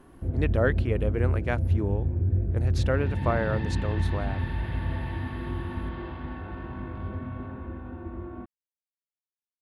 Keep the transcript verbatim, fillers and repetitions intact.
In the dark, he had evidently got fuel and had started a fire on the stone slab.